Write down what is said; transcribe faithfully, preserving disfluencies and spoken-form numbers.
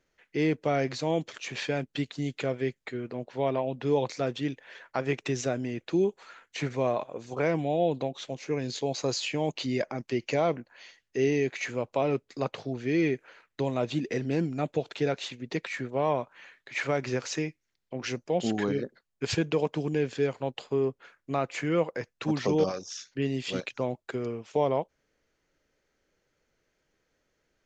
Et par exemple, tu fais un pique-nique avec, euh, donc voilà, en dehors de la ville, avec tes amis et tout, tu vas vraiment donc sentir une sensation qui est impeccable et que tu vas pas la trouver dans la ville elle-même, n'importe quelle activité que tu vas, que tu vas exercer. Donc je pense que Ouais, le fait de retourner vers notre nature est notre toujours base. Ouais. bénéfique. Donc euh, voilà.